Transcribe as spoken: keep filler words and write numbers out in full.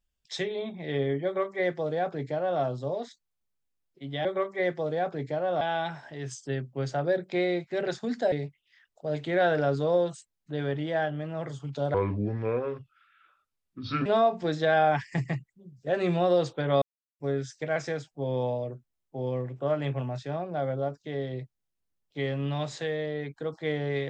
Sí, eh, yo creo que podría aplicar a las dos y ya yo creo que podría aplicar a la, este, pues a ver qué, qué resulta. eh, Cualquiera de las dos debería al menos resultar alguna. Sí. No, pues ya, ya ni modos, pero pues gracias por, por toda la información. La verdad que, que no sé, creo que